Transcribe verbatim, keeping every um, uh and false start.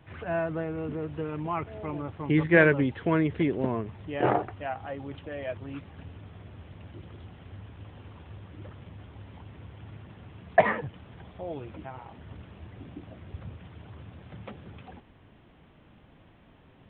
Uh, the, the, the marks from the from He's got to be twenty feet long. Yeah, yeah, I would say at least. Holy cow.